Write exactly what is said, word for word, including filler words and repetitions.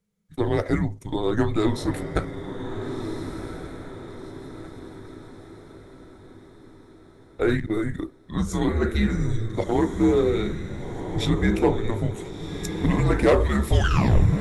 بتعملها حلو، بتبقى جامدة أوي الصراحة. أيوه أيوه، بس بقول لك إيه، الحوار ده مش راضي يطلع من نافوخي. بقول لك يا عم فوق.